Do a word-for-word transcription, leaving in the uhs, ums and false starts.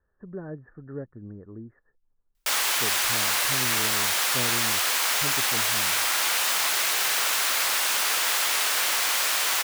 Obliged for directing me, at least, said Tad, turning away and starting with compass in hand.